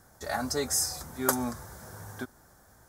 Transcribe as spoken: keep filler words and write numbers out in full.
antics you do.